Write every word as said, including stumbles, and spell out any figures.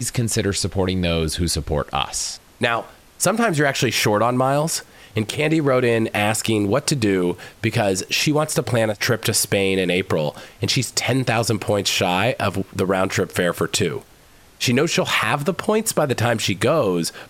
consider supporting those who support us. Now, sometimes you're actually short on miles, and Candy wrote in asking what to do because she wants to plan a trip to Spain in April, and she's ten thousand points shy of the round trip fare for two. She knows she'll have the points by the time she goes,